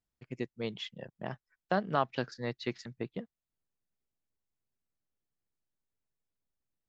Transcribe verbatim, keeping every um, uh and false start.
hareket etmeyi düşünüyorum ya. Sen ne yapacaksın, edeceksin peki?